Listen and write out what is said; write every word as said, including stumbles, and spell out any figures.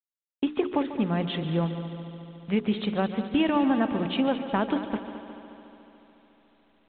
и с тех пор снимает жилье. В две тысячи двадцать первом она получила статус